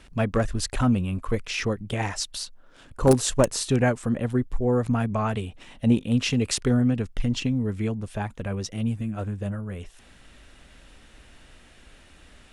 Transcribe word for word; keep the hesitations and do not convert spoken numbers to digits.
My breath was coming in quick, short gasps. Cold sweat stood out from every pore of my body, and the ancient experiment of pinching revealed the fact that I was anything other than a wraith.